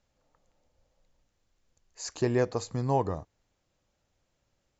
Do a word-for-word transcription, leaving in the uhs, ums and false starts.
скелет осьминога